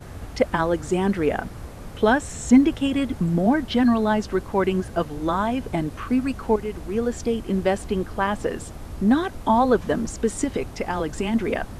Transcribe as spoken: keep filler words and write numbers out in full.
to Alexandria, plus syndicated more generalized recordings of live and pre-recorded real estate investing classes, not all of them specific to Alexandria.